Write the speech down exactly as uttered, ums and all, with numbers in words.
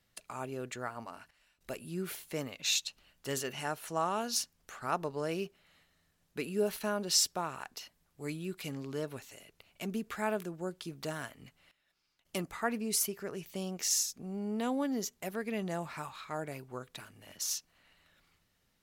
audio drama, but you finished. Does it have flaws? Probably. But you have found a spot where you can live with it and be proud of the work you've done. And part of you secretly thinks, no one is ever going to know how hard I worked on this.